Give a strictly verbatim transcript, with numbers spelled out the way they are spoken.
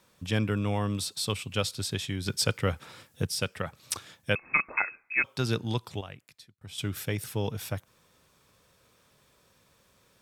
gender norms, social justice issues, et cetera, et cetera. What does it look like to pursue faithful, effective